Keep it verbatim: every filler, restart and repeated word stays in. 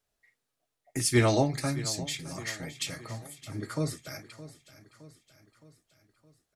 It's been a long time since she last read Chekhov, and because of that,